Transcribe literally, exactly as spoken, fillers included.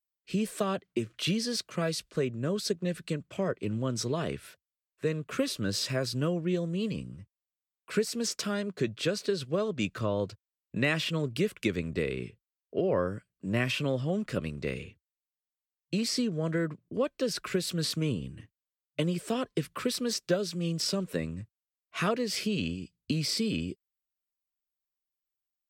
He thought if Jesus Christ played no significant part in one's life, then Christmas has no real meaning. Christmas time could just as well be called National Gift-Giving Day or National Homecoming Day. E C wondered, what does Christmas mean? And he thought if Christmas does mean something, how does he, E C,